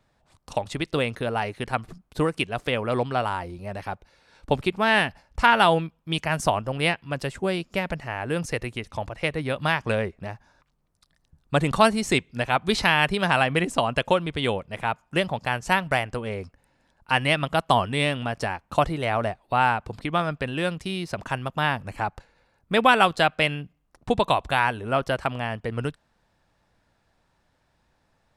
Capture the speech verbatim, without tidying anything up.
ของชีวิตตัวเองคืออะไรคือทำธุรกิจแล้วเฟลแล้วล้มละลายอย่างเงี้ยนะครับผมคิดว่าถ้าเรามีการสอนตรงนี้มันจะช่วยแก้ปัญหาเรื่องเศรษฐกิจของประเทศได้เยอะมากเลยนะมาถึงข้อที่สิบนะครับวิชาที่มหาลัยไม่ได้สอนแต่โคตรมีประโยชน์นะครับเรื่องของการสร้างแบรนด์ตัวเองอันนี้มันก็ต่อเนื่องมาจากข้อที่แล้วแหละว่าผมคิดว่ามันเป็นเรื่องที่สำคัญมากๆนะครับไม่ว่าเราจะเป็นผู้ประกอบการหรือเราจะทำงานเป็นมนุษย์